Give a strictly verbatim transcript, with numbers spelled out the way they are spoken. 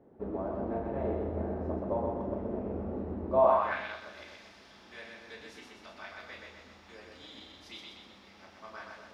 หมอทำการให้การสมรสก็เดือนเดือนที่สี่สิบต่อไปก็เป็นเดือนที่สี่นะครับประมาณ